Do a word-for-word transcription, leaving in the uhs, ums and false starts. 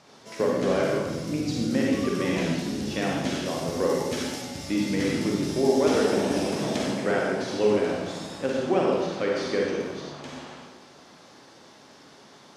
Truck driver meets many demands and challenges on the road. These may include poor weather conditions and traffic slowdowns, as well as tight schedules.